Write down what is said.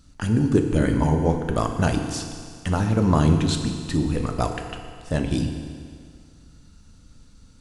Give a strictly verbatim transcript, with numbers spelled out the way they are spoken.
I knew that Barrymore walked about nights, and I had a mind to speak to him about it. Then he...